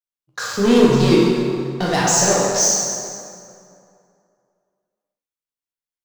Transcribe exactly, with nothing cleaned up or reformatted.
clear view of ourselves.